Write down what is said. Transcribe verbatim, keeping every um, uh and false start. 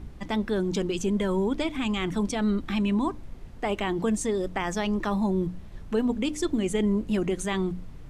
Tăng cường chuẩn bị chiến đấu Tết hai không hai mốt tại cảng quân sự Tả Doanh Cao Hùng với mục đích giúp người dân hiểu được rằng